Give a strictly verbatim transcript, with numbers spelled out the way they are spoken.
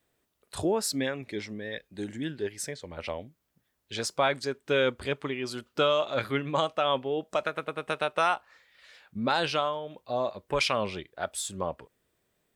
Trois semaines que je mets de l'huile de ricin sur ma jambe. J'espère que vous êtes euh, prêts pour les résultats. Roulement de tambour. Patatatatata. Ma jambe a pas changé. Absolument pas.